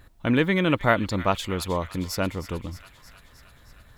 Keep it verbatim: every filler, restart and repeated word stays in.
I'm living in an apartment on Bachelor's Walk in the centre of Dublin.